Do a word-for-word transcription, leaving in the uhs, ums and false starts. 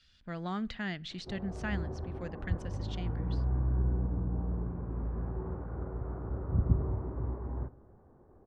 For a long time she stood in silence before the princess's chambers.